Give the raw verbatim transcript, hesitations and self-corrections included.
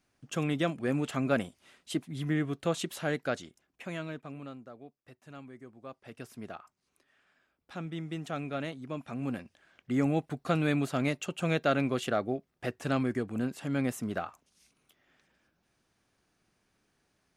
부총리 겸 외무장관이 십이일부터 십사일까지 평양을 방문한다고 베트남 외교부가 밝혔습니다. 판빈빈 장관의 이번 방문은 리용호 북한 외무상의 초청에 따른 것이라고 베트남 외교부는 설명했습니다.